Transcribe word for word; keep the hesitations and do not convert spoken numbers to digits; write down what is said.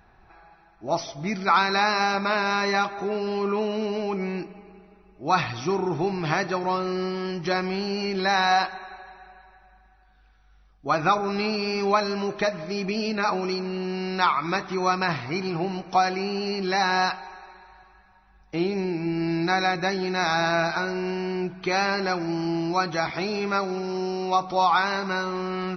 واصبر على ما يقولون واهجرهم هجرا جميلا وذرني والمكذبين أولي النعمة ومهلهم قليلا إن لدينا أنكالا وجحيما وطعاما